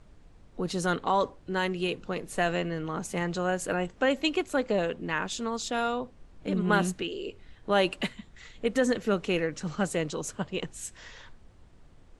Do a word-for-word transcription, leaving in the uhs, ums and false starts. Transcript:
which is on Alt ninety-eight point seven in Los Angeles. And I, but I think it's like a national show. It mm-hmm. must be. Like, it doesn't feel catered to Los Angeles audience.